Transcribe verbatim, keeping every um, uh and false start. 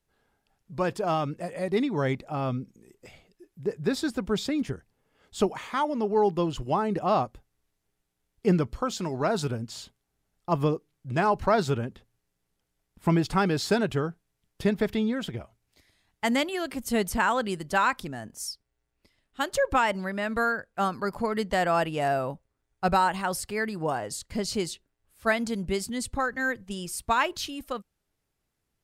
But um, at, at any rate, um, th- this is the procedure. So how in the world those wind up in the personal residence of the now president from his time as senator ten, fifteen years ago? And then you look at totality of the documents. Hunter Biden, remember, um, recorded that audio about how scared he was because his friend and business partner, the spy chief of